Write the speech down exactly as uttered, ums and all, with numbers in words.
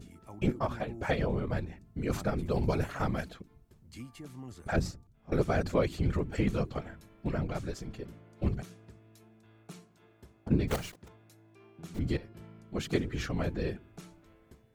این آخرین پیام منه. میفتم دنبال همتون. پس حالا باید وایکینگ رو پیدا کنم. اونم قبل از اینکه اون ب... نگاش میگه مشکلی پیش اومده،